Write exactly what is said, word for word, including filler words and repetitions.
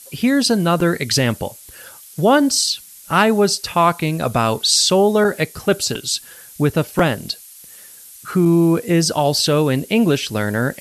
here's another example. Once I was talking about solar eclipses with a friend who is also an English learner